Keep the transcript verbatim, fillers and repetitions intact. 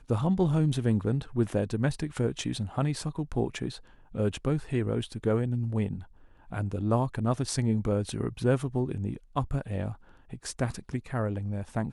The humble homes of England, with their domestic virtues and honeysuckle porches, urge both heroes to go in and win, and the lark and other singing birds are observable in the upper air, ecstatically carolling their thanks